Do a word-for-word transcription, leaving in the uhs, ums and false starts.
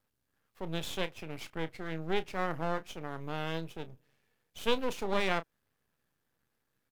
from this section of Scripture. Enrich our hearts and our minds, and send us away, I